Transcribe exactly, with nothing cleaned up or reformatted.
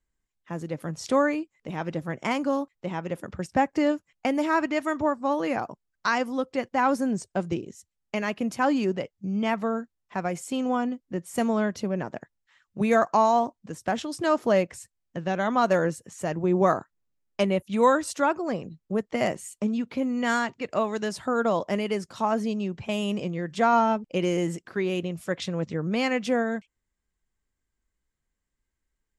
has a different story. They have a different angle. They have a different perspective, and they have a different portfolio. I've looked at thousands of these, and I can tell you that never have I seen one that's similar to another. We are all the special snowflakes that our mothers said we were. And if you're struggling with this and you cannot get over this hurdle and it is causing you pain in your job, it is creating friction with your manager,